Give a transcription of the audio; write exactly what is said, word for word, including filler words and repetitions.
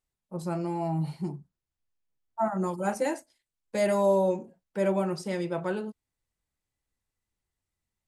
O sea, no, no, no, gracias. Pero, pero bueno, sí, a mi papá le gusta.